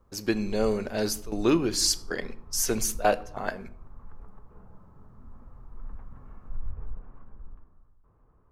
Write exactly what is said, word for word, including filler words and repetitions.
has been known as the Lewis Spring since that time.